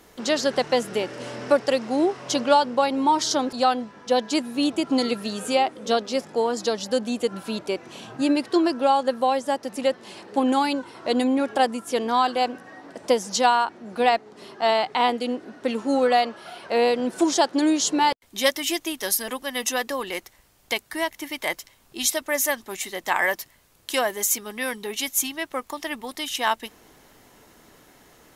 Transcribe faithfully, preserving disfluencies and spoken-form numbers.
gjashtëdhjetë e pesë ditë, për të regu që gratë bëjnë më shumë, janë gjatë gjithë vitit në lëvizje, gjatë gjithë kohës, gjatë çdo ditë të vitit. Jemi këtu me gra dhe vajza të cilët punojnë në mënyrë tradicionale, të zgja, grep, endin, pëlhuren, në fushat ndryshme. Gjatë të gjithë ditës në rrugën e Gjuadolit, tek ky aktivitet ishte prezent për qytetarët. Kjo edhe si mënyrë ndërgjegjësimi për kontributin që japin